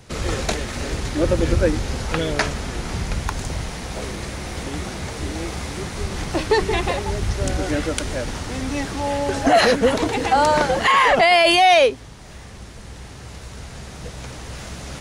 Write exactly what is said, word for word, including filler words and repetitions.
Nó tao biết cái gì? Hey, hey.